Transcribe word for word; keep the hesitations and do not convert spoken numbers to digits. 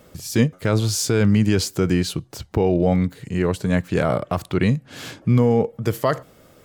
си. Казва се Media Studies от Пол Вонг и още някакви автори, но де факт